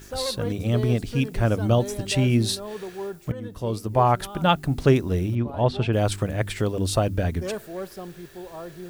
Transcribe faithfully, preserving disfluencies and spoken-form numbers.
And the ambient heat kind of melts the cheese when you close the box, but not completely. You also should ask for an extra little side bag of cheese.